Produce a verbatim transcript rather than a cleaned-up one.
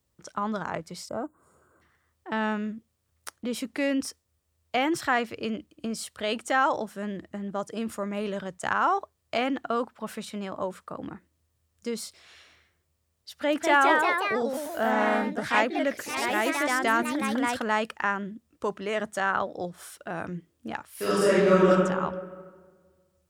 het andere uiterste. Um, dus je kunt en schrijven in, in spreektaal of een, een wat informelere taal en ook professioneel overkomen. Dus spreektaal, spreektaal of uh, uh, begrijpelijk schrijven staat niet gelijk, gelijk aan populaire taal of um, ja, veelzijdige taal.